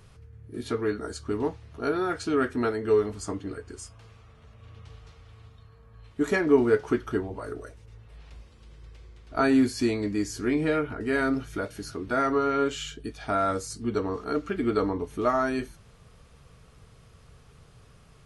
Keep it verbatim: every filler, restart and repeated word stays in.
It's a really nice quiver. I'm actually recommending going for something like this. You can go with a quid quiver, by the way. I'm using this ring here, again, flat physical damage. It has good amount, a pretty good amount of life.